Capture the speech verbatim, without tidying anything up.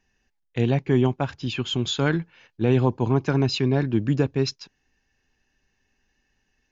Elle accueille en partie sur son sol l'aéroport international de Budapest.